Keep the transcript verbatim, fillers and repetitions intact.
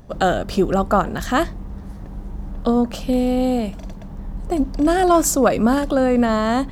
เอ่อผิวเราก่อนนะคะโอเคแต่หน้าเราสวยมากเลยนะ